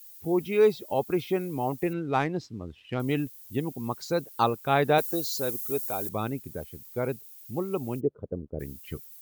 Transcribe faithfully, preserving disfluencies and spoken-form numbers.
فوجی ٲسۍ آپریشن ماؤنٹین لائنس منٛز شٲمِل، ییٚمیُک مقصد القاعدہ تہٕ سٲبقہٕ طالبانٕکۍ دہشت گرد مُلہٕ موٚنٛڈۍ ختم کرٕنۍ چھِ۔